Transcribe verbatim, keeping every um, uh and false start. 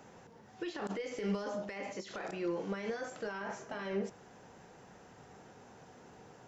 Which of these symbols best describe you? Minus, plus, times.